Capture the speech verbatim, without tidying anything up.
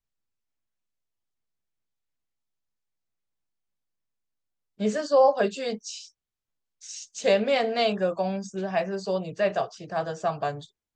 你是说回去前前面那个公司，还是说你再找其他的上班族？